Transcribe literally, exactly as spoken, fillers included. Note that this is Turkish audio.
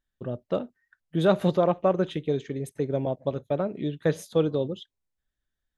hatta. Güzel fotoğraflar da çekeriz şöyle Instagram'a atmalık falan. Birkaç story de olur.